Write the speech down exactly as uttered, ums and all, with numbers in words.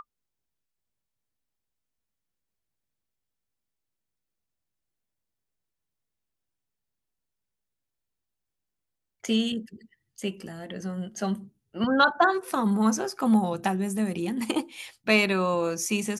Sí, sí, claro, son son no tan famosos como tal vez deberían, pero sí se